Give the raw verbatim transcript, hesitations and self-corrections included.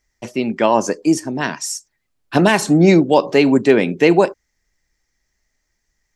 in Gaza is Hamas. Hamas knew what they were doing. They were